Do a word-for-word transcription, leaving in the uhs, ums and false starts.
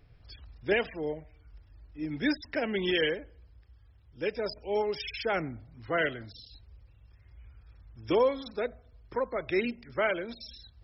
Therefore, in this coming year, let us all shun violence. Those that propagate violence